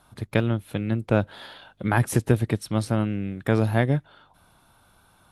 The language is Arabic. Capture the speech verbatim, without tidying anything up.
بتتكلم في ان انت معاك certificates مثلا كذا حاجة،